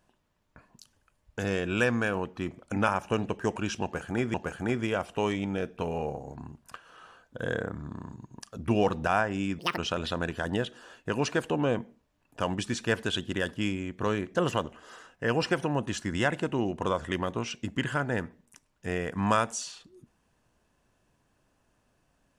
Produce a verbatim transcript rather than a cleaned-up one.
ε, λέμε ότι να, αυτό είναι το πιο κρίσιμο παιχνίδι, το παιχνίδι αυτό είναι το ε, do or die ή διάφορες άλλες αμερικανιές. Εγώ σκέφτομαι, θα μου πεις τι σκέφτεσαι Κυριακή πρωί, τέλος πάντων, εγώ σκέφτομαι ότι στη διάρκεια του πρωταθλήματος υπήρχαν ε, μάτς